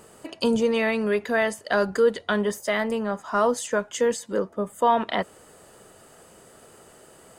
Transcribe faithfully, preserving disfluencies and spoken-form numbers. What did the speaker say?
Engineering requires a good understanding of how structures will perform at